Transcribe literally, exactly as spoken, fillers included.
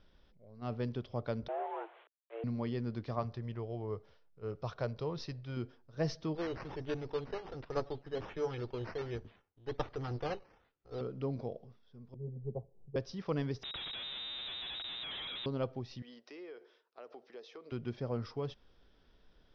On a vingt-trois cantons, une moyenne de quarante mille euros euh, par canton. C'est de restaurer ce lien de confiance entre la population et le conseil départemental. Euh, donc, c'est un projet participatif, on investit, on donne la possibilité à la population de, de faire un choix.